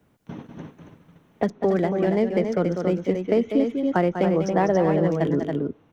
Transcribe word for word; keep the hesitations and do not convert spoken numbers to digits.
Las poblaciones de solo seis especies parecen gozar de buena salud.